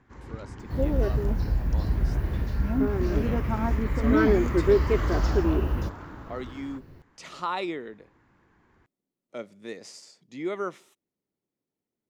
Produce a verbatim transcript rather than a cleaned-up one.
Are you tired of this? Do you ever